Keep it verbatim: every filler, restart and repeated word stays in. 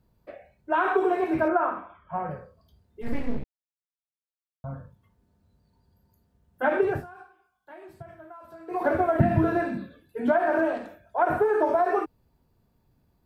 Plan book लेके निकलना hard है, इजी नहीं, हार्ड है। फैमिली के साथ टाइम स्पेंड करना, आप संडे को घर पे बैठे पूरे दिन एंजॉय कर रहे हैं और फिर दोपहर को